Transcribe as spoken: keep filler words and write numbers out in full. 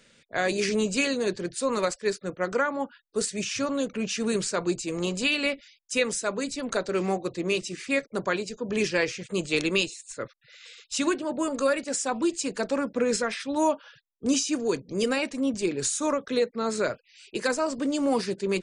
еженедельную традиционную воскресную программу, посвященную ключевым событиям недели, тем событиям, которые могут иметь эффект на политику ближайших недель и месяцев. Сегодня мы будем говорить о событии, которое произошло не сегодня, не на этой неделе, сорок лет назад. И, казалось бы, не может иметь